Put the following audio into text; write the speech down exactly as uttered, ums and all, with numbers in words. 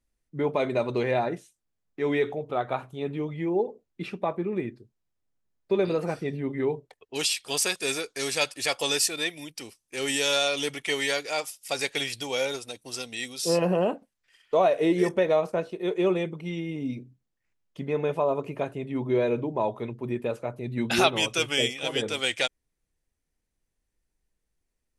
Meu pai me dava dois reais. Eu ia comprar cartinha de Yu-Gi-Oh! E chupar pirulito. Tu lembra das cartinhas de Yu-Gi-Oh? Oxe, com certeza. Eu já, já colecionei muito. Eu ia, lembro que eu ia ah, fazer aqueles duelos, né, com os amigos. Aham. Olha, e eu E- pegava as cartinhas. Eu, eu lembro que, que minha mãe falava que cartinha de Yu-Gi-Oh! Era do mal, que eu não podia ter as cartinhas de Yu-Gi-Oh! A Não, minha eu tinha que ficar também, a minha escondendo. também.